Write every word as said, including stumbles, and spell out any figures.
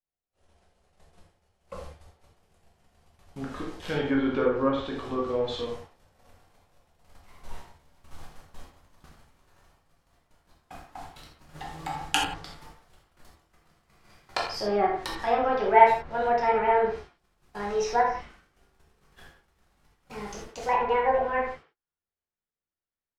Kind of gives it that rustic look also. So yeah, I am going to wrap one more time around uh, these fluff uh, to, to flatten down a little bit more.